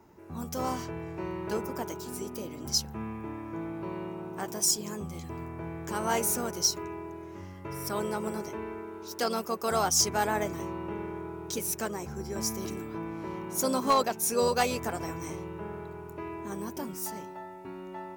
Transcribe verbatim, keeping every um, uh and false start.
本当はどこかで気づいているんでしょ。私病んでるのかわいそうでしょ。そんなもので人の心は縛られない。気づかないふりをしているのはその方が都合がいいからだよね。あなたのせい。